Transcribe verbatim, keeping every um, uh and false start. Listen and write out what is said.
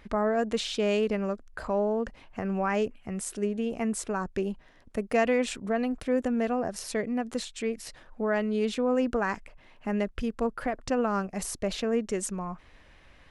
borrowed the shade and looked cold and white and sleety and sloppy. The gutters running through the middle of certain of the streets were unusually black, and the people crept along especially dismal.